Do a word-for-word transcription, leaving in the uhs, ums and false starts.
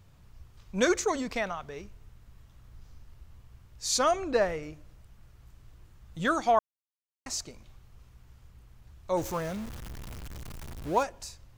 Neutral you cannot be. Someday, your heart is asking, oh friend, what